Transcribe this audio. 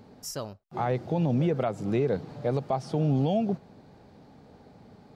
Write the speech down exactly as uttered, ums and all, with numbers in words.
A economia brasileira, ela passou um longo